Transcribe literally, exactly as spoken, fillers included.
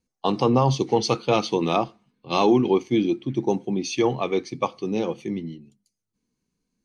Entendant se consacrer à son art, Raoul refuse toute compromission avec ses partenaires féminines.